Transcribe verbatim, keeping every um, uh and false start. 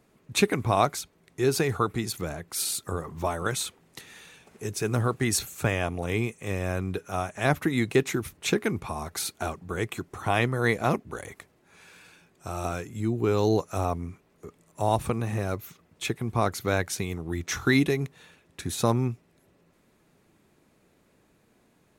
Chickenpox is a herpes vex or a virus. It's in the herpes family, and uh, after you get your chickenpox outbreak, your primary outbreak, uh, you will um, often have chickenpox vaccine retreating to some